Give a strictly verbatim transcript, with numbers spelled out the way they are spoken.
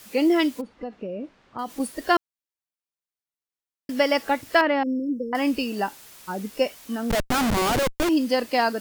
Second hand ಪುಸ್ತಕಕ್ಕೆ ಆ ಪುಸ್ತಕ ಬೆಲೆ ಕಟ್ತಾರೆ ಅನ್ನೋ ಗ್ಯಾರಂಟಿ ಇಲ್ಲ. ಅದಕ್ಕೆ ನಂಗೆ ಮಾರೋದೇ ಹಿಂಜರಿಕೆ ಆಗುತ್ತೆ.